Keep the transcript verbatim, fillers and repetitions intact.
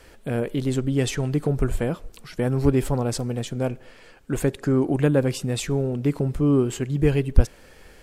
euh, et les obligations dès qu'on peut le faire. Je vais à nouveau défendre à l'Assemblée nationale le fait qu'au-delà de la vaccination, dès qu'on peut se libérer du pass